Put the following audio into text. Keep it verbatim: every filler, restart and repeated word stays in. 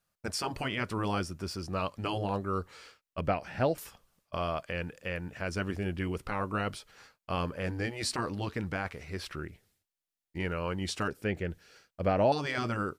At some point, you have to realize that this is not no longer about health uh, and and has everything to do with power grabs. Um, and then you start looking back at history, you know, and you start thinking about all the other